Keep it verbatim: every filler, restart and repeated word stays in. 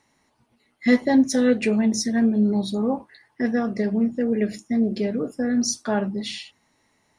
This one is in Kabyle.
Ha-t-a nettraǧu inesramen n uẓru ad aɣ-d-awin tawlaft taneggarut ara nesqerdec.